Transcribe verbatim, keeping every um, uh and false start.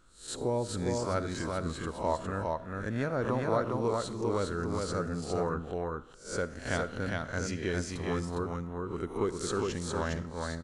squalls in these latitudes, Mister Faulkner, Faulkner, and yet I don't like to look at the weather in the southern board, said the captain as he gazed to windward with a quick searching glance.